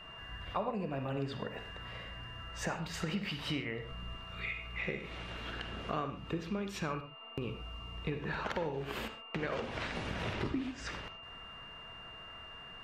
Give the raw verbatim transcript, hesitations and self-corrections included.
I want to get my money's worth. So I'm just leaving here. Okay, hey, um, this might sound in, oh, no, please.